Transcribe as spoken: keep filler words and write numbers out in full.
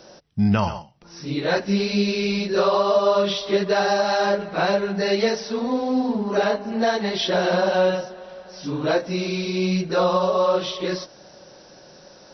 نا. سیرتی داشت که در پرده صورت ننشست، صورتی داشت که